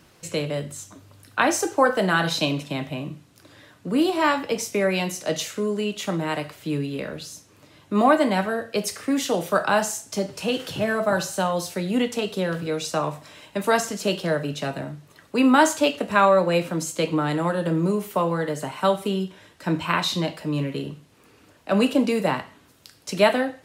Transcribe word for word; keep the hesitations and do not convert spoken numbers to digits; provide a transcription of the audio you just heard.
Davids. I support the Not Ashamed campaign. We have experienced a truly traumatic few years. More than ever, it's crucial for us to take care of ourselves, for you to take care of yourself, and for us to take care of each other. We must take the power away from stigma in order to move forward as a healthy, compassionate community. And we can do that together